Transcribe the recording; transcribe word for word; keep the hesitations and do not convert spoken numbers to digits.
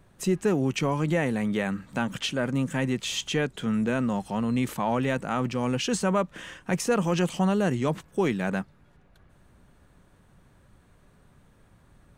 Teta o'chog'iga aylangan. Tanqidchilarning qayd etishicha, tunda noqonuniy faoliyat avj olishi sabab aksar hojatxonalar yopib qo'yiladi.